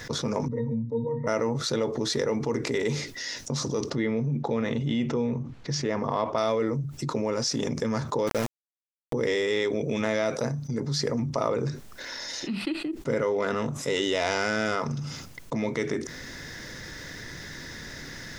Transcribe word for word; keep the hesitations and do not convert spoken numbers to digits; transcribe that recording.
Su nombre es un poco raro, se lo pusieron porque nosotros tuvimos un conejito que se llamaba Pablo y como la siguiente mascota fue una gata, le pusieron Pabla. Pero bueno, ella como que te...